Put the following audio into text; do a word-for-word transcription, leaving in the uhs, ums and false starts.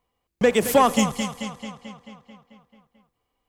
Make it funky.